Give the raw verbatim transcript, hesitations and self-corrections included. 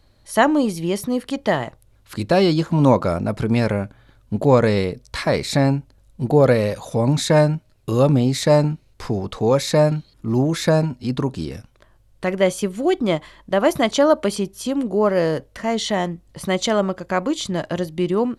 Самые известные в Китае. В Китае их много, например, горы Тайшан, горы Хуангшан, Эмэйшан, Путошан, Лушан и другие. Тогда сегодня давай сначала посетим горы Тайшан. Сначала мы, как обычно, разберем